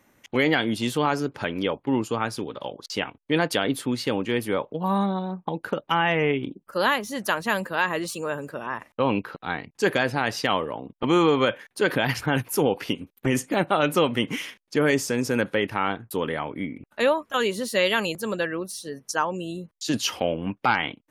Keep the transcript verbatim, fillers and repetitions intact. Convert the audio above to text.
我跟你讲，与其说他是朋友，不如说他是我的偶像，因为他只要一出现，我就会觉得哇，好可爱。可爱是长相很可爱，还是行为很可爱？都很可爱。最可爱是他的笑容啊、哦，不不不不，最可爱是他的作品。每次看到他的作品，就会深深的被他所疗愈。哎呦，到底是谁让你这么的如此着迷？是崇拜。